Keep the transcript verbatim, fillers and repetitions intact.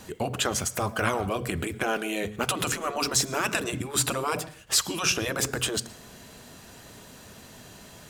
Občan sa stal kráľom Veľkej Británie. Na tomto filme môžeme si nádherne ilustrovať skutočné nebezpečenstvo